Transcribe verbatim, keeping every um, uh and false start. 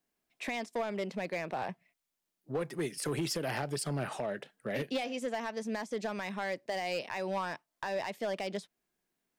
transformed into my grandpa. What? Wait, so he said, I have this on my heart, right? Yeah, he says, I have this message on my heart that I, I want, I, I feel like I just